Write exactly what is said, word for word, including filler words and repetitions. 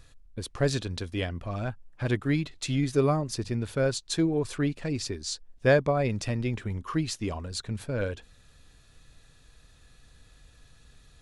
as President of the Empire, had agreed to use the lancet in the first two or three cases, thereby intending to increase the honours conferred.